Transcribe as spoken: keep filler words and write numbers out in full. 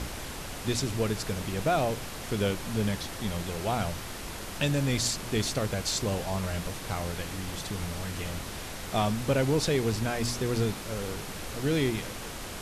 this is what it's going to be about for the, the next, you know, little while. And then they they start that slow on-ramp of power that you're used to in an Ori game. Um, but I will say it was nice. There was a, a, a really